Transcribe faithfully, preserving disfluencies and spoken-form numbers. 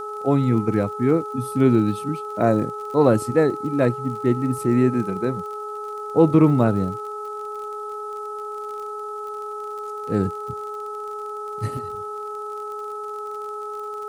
on yıldır yapıyor. Üstüne de düşmüş. Yani dolayısıyla illaki bir belli bir seviyededir değil mi? O durum var yani. Evet.